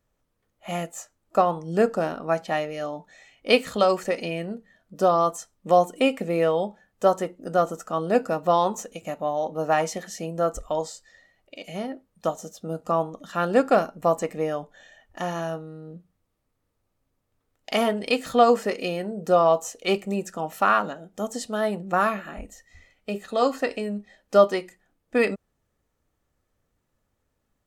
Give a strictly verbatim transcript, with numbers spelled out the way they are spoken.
het kan lukken wat jij wil. Ik geloof erin dat wat ik wil, dat, ik, dat het kan lukken. Want ik heb al bewijzen gezien dat, als, hè, dat het me kan gaan lukken wat ik wil. Um, en ik geloof erin dat ik niet kan falen. Dat is mijn waarheid. Ik geloof erin dat ik...